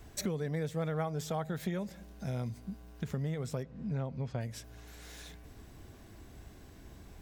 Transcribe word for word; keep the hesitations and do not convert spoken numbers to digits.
School, they made us run around the soccer field. Um, for me, it was like, no, no thanks.